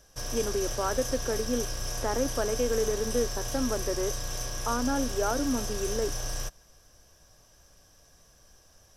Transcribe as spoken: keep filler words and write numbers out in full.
என்னுடைய பாதத்துக்கடியில் தரை பலகைகளிலிருந்து சத்தம் வந்தது. ஆனால் யாரும் அங்கு இல்லை.